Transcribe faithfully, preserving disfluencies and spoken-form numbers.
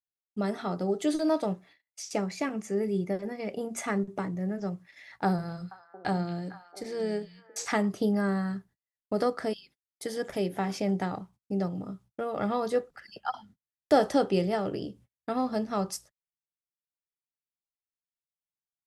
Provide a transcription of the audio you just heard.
蛮好的，我就是那种小巷子里的那个英餐版的那种，呃呃，就是餐厅啊，我都可以，就是可以发现到，你懂吗？然后然后我就可以哦，的特别料理，然后很好吃。